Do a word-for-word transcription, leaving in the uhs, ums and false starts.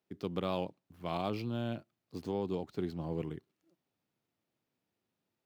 to bral vážne z dôvodov, o ktorých sme hovorili.